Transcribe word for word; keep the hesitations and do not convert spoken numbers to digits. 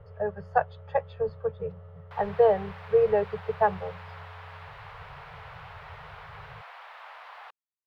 over such treacherous footing, and then reloaded the camels.